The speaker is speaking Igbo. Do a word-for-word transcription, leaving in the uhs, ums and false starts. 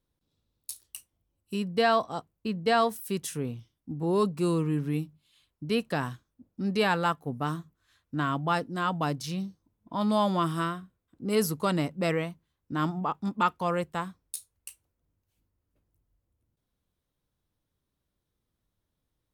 Eid al-Fitr bụ oge oriri dịka ndị Alakụba na-agbaji ọnụ ọnwa ha na-ezukọ n'ekpere na mkpakọrịta.